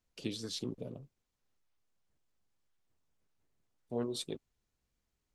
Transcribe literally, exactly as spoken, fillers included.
記述式みたいな。方認識。